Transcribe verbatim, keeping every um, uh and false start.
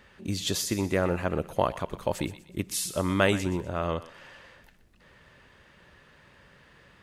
is just sitting down and having a quiet cup of coffee. It's amazing. Uh,